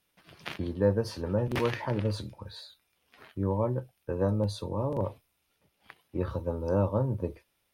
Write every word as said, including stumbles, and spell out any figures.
Yella d aselmad i wacḥal d aseggas, yuɣal d amaswaḍ, yexdem daɣen deg